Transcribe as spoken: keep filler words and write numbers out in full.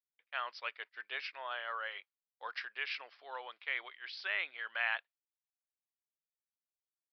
accounts like a traditional I R A or traditional four oh one K. What you're saying here, Matt,